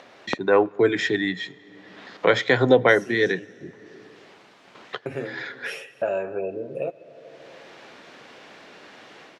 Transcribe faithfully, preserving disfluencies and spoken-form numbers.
Né? O coelho xerife. Eu acho que é Hanna-Barbera. Ah, velho. É...